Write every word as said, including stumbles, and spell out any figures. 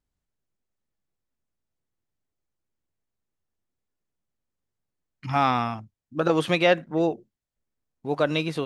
हाँ, मतलब उसमें क्या है, वो वो करने की सोच